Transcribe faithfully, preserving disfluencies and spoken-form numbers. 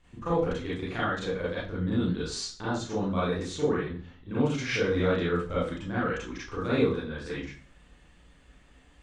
proper to give the character of Epaminondas, as drawn by the historian, in order to show the idea of perfect merit which prevailed in those ages.